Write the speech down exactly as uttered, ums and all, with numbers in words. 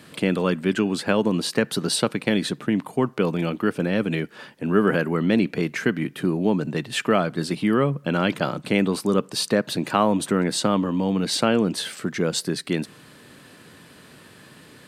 Candlelight vigil was held on the steps of the Suffolk County Supreme Court building on Griffin Avenue in Riverhead, where many paid tribute to a woman they described as a hero and icon. Candles lit up the steps and columns during a somber moment of silence for Justice Ginsburg.